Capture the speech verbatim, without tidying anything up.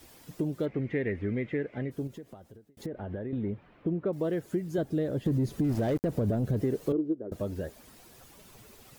तुमकां तुमचे रेज्युमेचेर आनी तुमचे पात्रतेचेर आदारिल्ली तुमकां बरें फिट जातले अशें दिसपी जायत्या पदां खातीर अर्ज धाडपाक जाय.